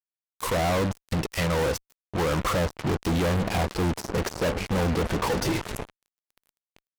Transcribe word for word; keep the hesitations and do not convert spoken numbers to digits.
Crowds and analysts were impressed with the young athlete's exceptional difficulty.